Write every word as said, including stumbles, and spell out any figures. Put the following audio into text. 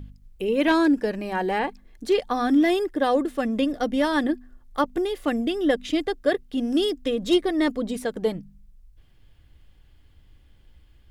एह् र्हान करने आह्‌ला ऐ जे आनलाइन क्राउडफंडिंग अभियान अपने फंडिंग लक्षें तक्कर किन्नी तेजी कन्नै पुज्जी सकदे न।